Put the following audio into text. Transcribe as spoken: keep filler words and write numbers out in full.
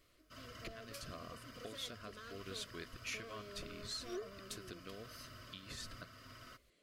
Qatar also has borders with Chavantes to the north, east and